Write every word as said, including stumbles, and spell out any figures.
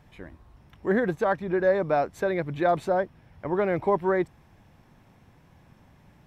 We're here to talk to you today about setting up a job site, and we're going to incorporate